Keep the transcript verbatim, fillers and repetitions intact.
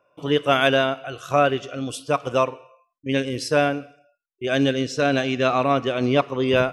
أطلق على الخارج المستقذر من الإنسان، لأن الإنسان إذا أراد أن يقضي